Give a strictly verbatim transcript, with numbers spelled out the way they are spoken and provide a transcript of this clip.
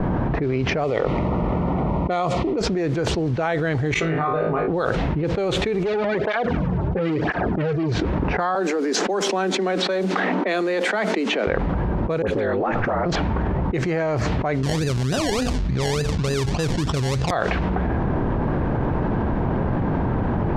to each other. Now, this will be a, just a little diagram here showing how that might work. You get those two together like that, they, you have these charge or these force lines, you might say, and they attract each other. But if they're electrons, if you have like negative and negative, they push each other apart.